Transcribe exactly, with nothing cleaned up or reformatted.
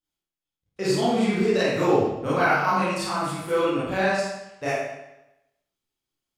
As long as you hit that goal, no matter how many times you failed in the past, that